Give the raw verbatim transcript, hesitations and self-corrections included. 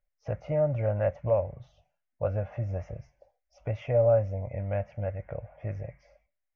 Satyendra Bose was a physicist specializing in mathematical physics.